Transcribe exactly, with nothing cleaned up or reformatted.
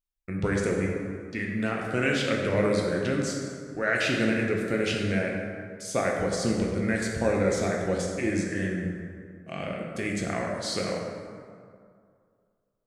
embrace that we did not finish, A Daughter's Vengeance. We're actually going to end up finishing that side quest soon, but the next part of that side quest is in uh, Day Tower, so